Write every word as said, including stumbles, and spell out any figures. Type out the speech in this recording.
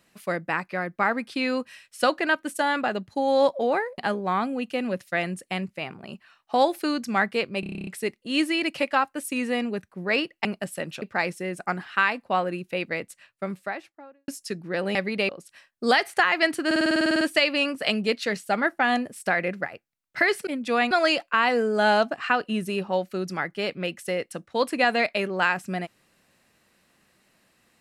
for a backyard barbecue, soaking up the sun by the pool, or a long weekend with friends and family. Whole Foods Market makes it easy to kick off the season with great and essential prices on high-quality favorites, from fresh produce to grilling everyday meals. Let's dive into the savings and get your summer fun started right. Personally enjoying, I love how easy Whole Foods Market makes it to pull together a last-minute